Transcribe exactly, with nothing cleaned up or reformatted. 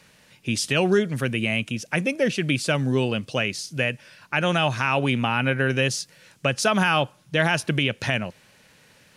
He's still rooting for the Yankees. I think there should be some rule in place that I don't know how we monitor this, but somehow there has to be a penalty.